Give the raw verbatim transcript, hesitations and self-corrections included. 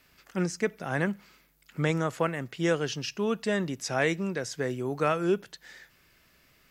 Und es gibt eine Menge von empirischen Studien, die zeigen, dass wer Yoga übt,